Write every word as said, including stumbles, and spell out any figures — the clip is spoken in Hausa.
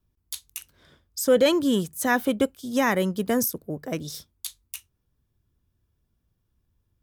Sodangi ta fi duk yaran gidansu ƙoƙari.